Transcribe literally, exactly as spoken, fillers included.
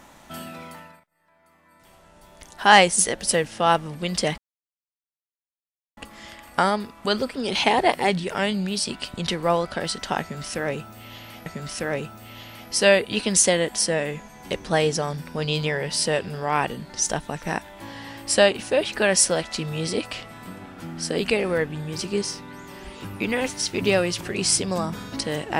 Hi, this is episode five of Wintech. Um, we're looking at how to add your own music into Roller Coaster Tycoon three. Tycoon three. So you can set it so it plays on when you're near a certain ride and stuff like that. So first you've got to select your music. So you go to wherever your music is. You notice this video is pretty similar to